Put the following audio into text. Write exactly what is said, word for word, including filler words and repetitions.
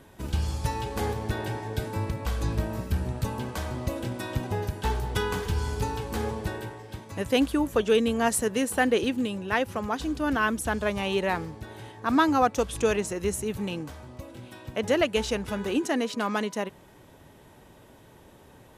Thank you for joining us this Sunday evening. Live from Washington, I'm Sandra Nyaira. Among our top stories this evening, a delegation from the International Monetary